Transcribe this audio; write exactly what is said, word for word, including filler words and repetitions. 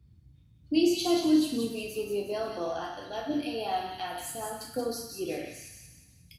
Please check which movies will be available at eleven a m at South Coast Theaters.